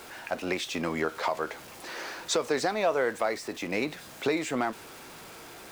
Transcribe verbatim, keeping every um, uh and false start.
at least you know you're covered. So if there's any other advice that you need, please remember